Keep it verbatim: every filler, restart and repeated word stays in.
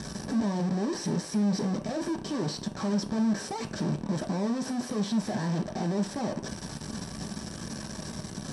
Diagnosis seems in every case to correspond exactly with all the sensations that I had ever felt.